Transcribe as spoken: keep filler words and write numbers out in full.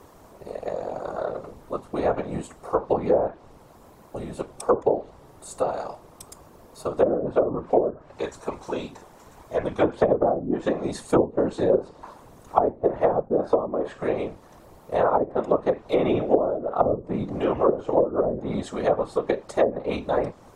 And let's, we haven't used purple yet. We'll use a purple style. So there is our report. It's complete. And the good thing about using these filters is I can have this on my screen and I can look at any one of the numerous order I Ds we have. Let's look at ten eight nine